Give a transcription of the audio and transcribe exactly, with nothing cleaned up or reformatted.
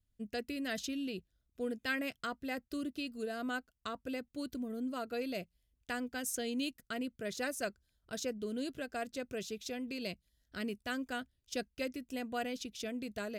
संतती नाशिल्ली, पूण ताणें आपल्या तुर्की गुलामांक आपले पूत म्हणून वागयले, तांकां सैनीक आनी प्रशासक अशे दोनूय प्रकारचें प्रशिक्षण दिलें, आनी तांकां शक्य तितलें बरें शिक्षण दिताले.